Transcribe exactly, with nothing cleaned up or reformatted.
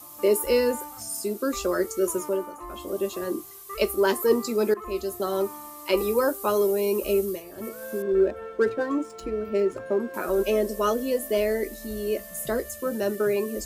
This is super short. This is one of the special editions. It's less than two hundred pages long, and you are following a man who returns to his hometown, and while he is there, he starts remembering his